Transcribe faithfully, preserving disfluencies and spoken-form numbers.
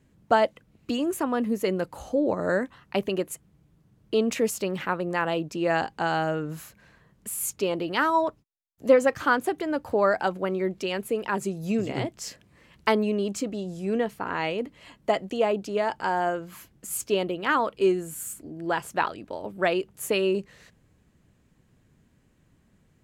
But being someone who's in the core, I think it's interesting having that idea of standing out. There's a concept in the core of when you're dancing as a unit and you need to be unified, that the idea of standing out is less valuable, right? Say